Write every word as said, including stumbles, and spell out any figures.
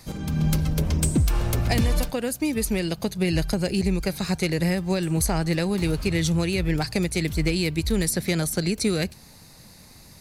الناطق الرسمي باسم القطب القضائي لمكافحة الإرهاب والمساعد الأول لوكيل الجمهورية بالمحكمة الابتدائية بتونس سفيان السليطي